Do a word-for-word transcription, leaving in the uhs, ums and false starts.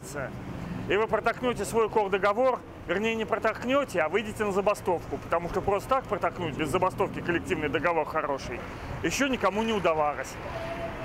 И вы протолкнете свой колл-договор, вернее не протолкнете, а выйдете на забастовку, потому что просто так протолкнуть без забастовки коллективный договор хороший еще никому не удавалось.